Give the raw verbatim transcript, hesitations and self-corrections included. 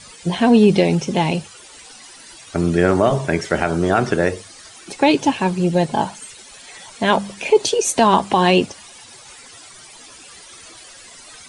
And how are you doing today? I'm doing well. Thanks for having me on today. It's great to have you with us. Now, could you start by